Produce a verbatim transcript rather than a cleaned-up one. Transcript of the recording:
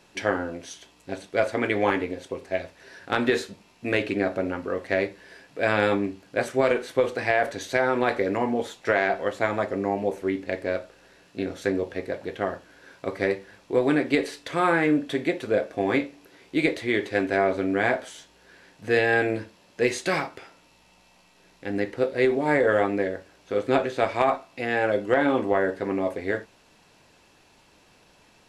turns. That's, that's how many windings it's supposed to have. I'm just making up a number, okay? Um, that's what it's supposed to have to sound like a normal Strat or sound like a normal three pickup, you know, single pickup guitar. Okay, well, when it gets time to get to that point, you get to your ten thousand raps, then they stop and they put a wire on there. So it's not just a hot and a ground wire coming off of here.